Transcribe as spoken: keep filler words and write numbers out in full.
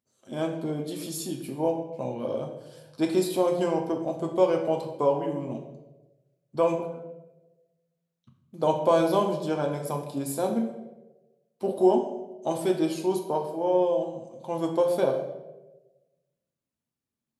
Et un peu difficile, tu vois. Genre, euh, des questions à qui on peut, on peut pas répondre par oui ou non. Donc, donc, par exemple, je dirais un exemple qui est simple. Pourquoi on fait des choses parfois qu'on ne veut pas faire?